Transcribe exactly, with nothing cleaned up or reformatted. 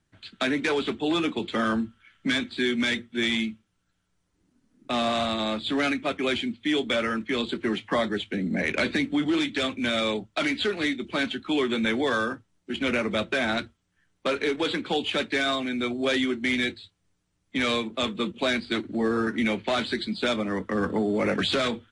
I think that was a political term meant to make the uh, surrounding population feel better and feel as if there was progress being made. I think we really don't know. I mean, certainly the plants are cooler than they were. There's no doubt about that. But it wasn't cold shut down in the way you would mean it, you know, of the plants that were, you know, five, six, and seven or, or, or whatever. So